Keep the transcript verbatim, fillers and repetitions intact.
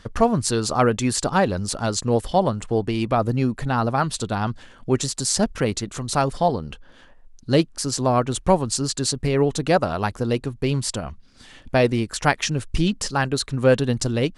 Provinces are reduced to islands, as North Holland will be by the new Canal of Amsterdam, which is to separate it from South Holland. Lakes as large as provinces disappear altogether, like the Lake of Beemster. By the extraction of peat, land is converted into lakes.